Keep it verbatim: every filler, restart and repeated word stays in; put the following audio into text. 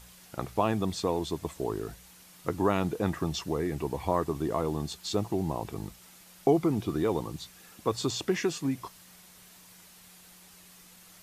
and find themselves at the foyer, a grand entranceway into the heart of the island's central mountain, open to the elements, but suspiciously